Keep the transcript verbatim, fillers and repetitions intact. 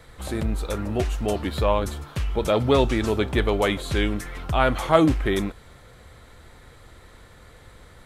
And much more besides, but there will be another giveaway soon. I'm hoping